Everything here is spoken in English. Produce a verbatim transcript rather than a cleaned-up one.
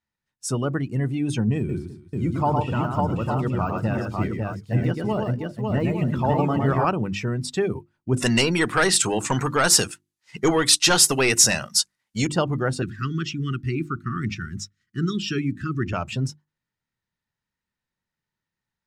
Celebrity interviews or news, you, you call the shots on what's on your podcast, podcast and guess what? And guess what? Now you can call them on your auto insurance too with the Name Your Price tool from Progressive. It works just the way it sounds. You tell Progressive how much you want to pay for car insurance, and they'll show you coverage options